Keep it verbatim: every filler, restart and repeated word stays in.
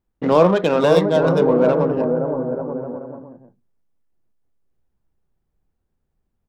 enorme que no le den ganas de volver a manejar.